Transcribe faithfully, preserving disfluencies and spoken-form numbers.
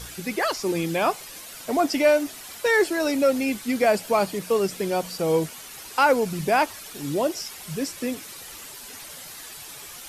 with the gasoline now. And once again, there's really no need for you guys to watch me fill this thing up, so I will be back once this thing